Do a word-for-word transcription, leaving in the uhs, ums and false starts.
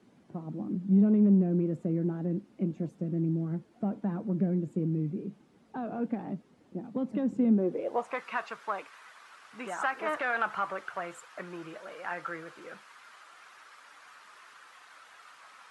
problem. You don't even know me to say you're not in, interested anymore. Fuck that. We're going to see a movie. Oh, okay. Yeah. Let's go see a movie. Let's go catch a flick. The yeah, second... Let's go in a public place immediately. I agree with you.